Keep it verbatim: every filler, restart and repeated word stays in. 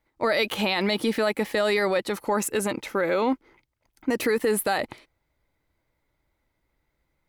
or it can make you feel like a failure, which of course isn't true. The truth is that